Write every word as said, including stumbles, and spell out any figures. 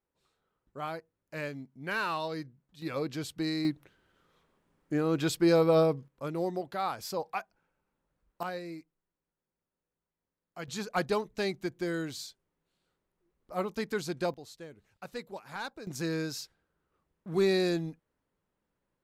right? And now he, you know, just be, you know, just be a a, a normal guy. So I, I, I just I don't think that there's, I don't think there's a double standard. I think what happens is when